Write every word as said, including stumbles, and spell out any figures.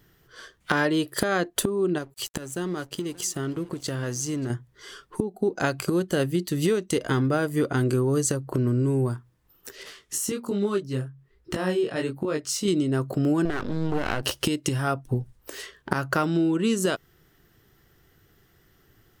Alikaa tu na kukitazama kile kisanduku cha hazina, huku akiota vitu vyote ambavyo angeweza kununua. Siku moja, tai alikuwa chini na kumuona mbwa akiketi hapo. Akamuuliza,